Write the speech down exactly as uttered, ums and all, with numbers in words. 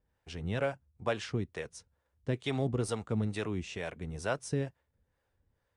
инженера, Большой ТЭЦ. Таким образом, командирующая организация